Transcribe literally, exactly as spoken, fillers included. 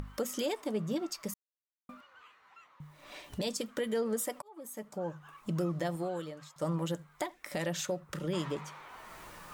После этого девочка... Мячик прыгал высоко-высоко и был доволен, что он может так хорошо прыгать.